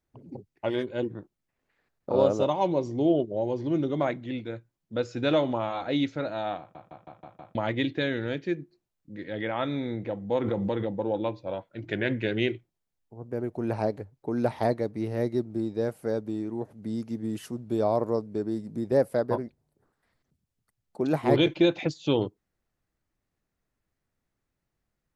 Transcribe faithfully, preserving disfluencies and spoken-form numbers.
حبيب قلبي. هو آه لا. الصراحة مظلوم، هو مظلوم انه جه مع الجيل ده. بس ده لو مع اي فرقة، مع جيل تاني يونايتد، ج- يا جدعان جبار جبار جبار والله، بصراحة امكانيات جميلة. هو بيعمل كل حاجة، كل حاجة، بيهاجم، بيدافع، بيروح، بيجي، بيشوط، بيعرض، بي- بي- بيدافع، بيعمل كل وغير حاجة. كده تحسه